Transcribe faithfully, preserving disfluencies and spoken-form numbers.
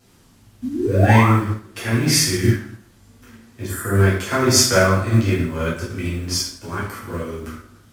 The name Kamisu is from a Kalispel Indian word that means black robe.